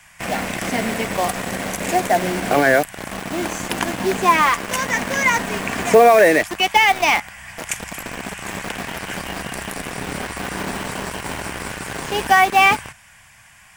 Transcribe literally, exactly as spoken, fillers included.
자,下面这个，这下面。甘よ。よし、好きじゃ。そうだ、クーラーついてる。そのままでいいね。つけたよね。いいかいで。